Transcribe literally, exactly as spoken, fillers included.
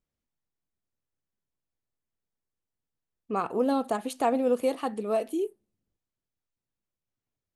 معقولة ما بتعرفيش تعملي ملوخية لحد دلوقتي؟